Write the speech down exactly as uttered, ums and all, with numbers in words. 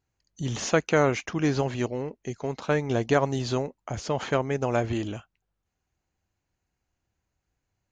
Ils saccagent tous les environs et contraignent la garnison à s'enfermer dans la ville.